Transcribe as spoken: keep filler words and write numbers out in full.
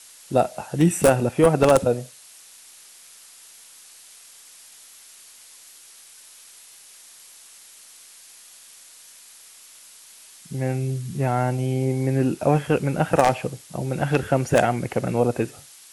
لا دي سهلة، في واحدة بقى تانية. من يعني من الأواخر، من آخر عشرة أو من آخر خمسة يا عم كمان ولا تزهق.